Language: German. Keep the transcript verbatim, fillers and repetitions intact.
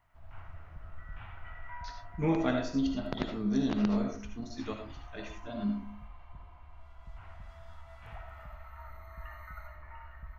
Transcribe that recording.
Nur weil es nicht nach ihrem Willen läuft, muss sie doch nicht gleich flennen.